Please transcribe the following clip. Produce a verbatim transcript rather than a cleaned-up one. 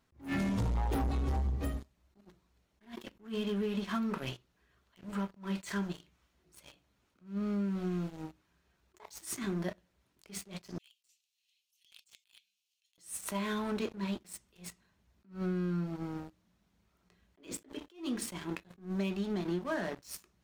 When I get really, really hungry, I rub my tummy and say, mmm. That's the sound that this letter makes. The sound it makes is mmm. And it's the beginning sound of many, many words.